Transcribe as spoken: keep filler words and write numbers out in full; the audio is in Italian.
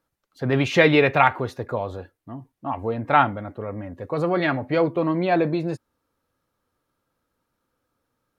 se devi scegliere tra queste cose, no? No, vuoi entrambe naturalmente. Cosa vogliamo? Più autonomia alle business